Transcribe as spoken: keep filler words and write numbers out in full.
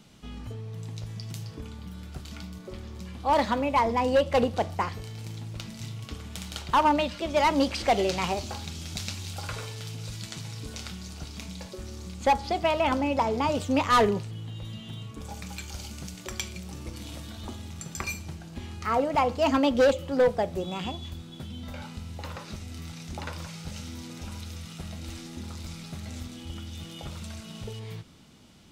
और हमें डालना है ये कड़ी पत्ता। अब हमें इसके जरा मिक्स कर लेना है। सबसे पहले हमें डालना है इसमें आलू। आलू डाल के हमें गैस लो कर देना है।